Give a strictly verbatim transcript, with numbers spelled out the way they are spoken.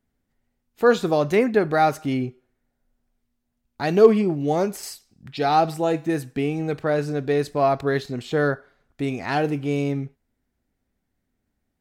First of all, Dave Dombrowski, I know he wants jobs like this, being the president of baseball operations, I'm sure, being out of the game.